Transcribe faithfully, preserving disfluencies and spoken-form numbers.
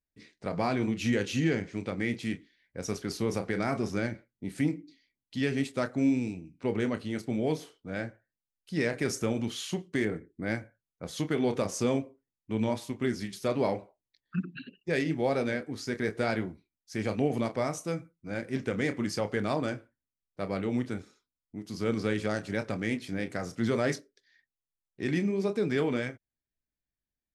trabalham no dia a dia, juntamente essas pessoas apenadas, né? Enfim, que a gente está com um problema aqui em Espumoso, né? Que é a questão do super, né? A superlotação do nosso presídio estadual. E aí, embora, né, o secretário seja novo na pasta, né? Ele também é policial penal, né? Trabalhou muita, muitos anos aí já diretamente, né, em casas prisionais. Ele nos atendeu, né?